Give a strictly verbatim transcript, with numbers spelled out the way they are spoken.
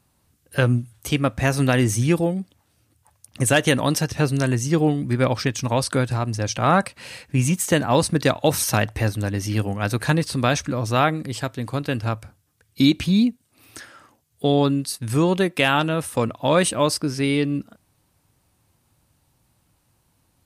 ähm, Thema Personalisierung. Ihr seid ja in On-Site-Personalisierung, wie wir auch jetzt schon rausgehört haben, sehr stark. Wie sieht's denn aus mit der Off-Site-Personalisierung? Also kann ich zum Beispiel auch sagen, ich habe den Content Hub E P I und würde gerne von euch aus gesehen